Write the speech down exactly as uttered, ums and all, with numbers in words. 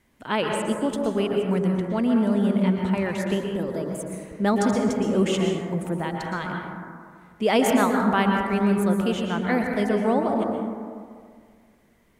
The ice, equal to the weight of more than twenty million Empire State Buildings, melted into the ocean over that time. The ice melt, combined with Greenland's location on Earth, plays a role in